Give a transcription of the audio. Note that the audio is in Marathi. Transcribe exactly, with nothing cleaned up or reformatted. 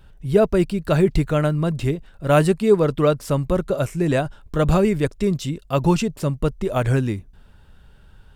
यापैकी काही ठिकाणांमध्ये राजकीय वर्तुळात संपर्क असलेल्या प्रभावी व्यक्तींची अघोषित संपत्ती आढळली.